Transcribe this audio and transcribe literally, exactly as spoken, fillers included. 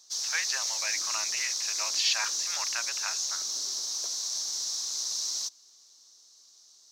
های جمع‌آوری کننده اطلاعات شخصی مرتبط هستند.